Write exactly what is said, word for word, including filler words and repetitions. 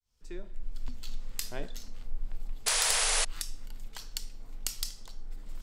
Two, right?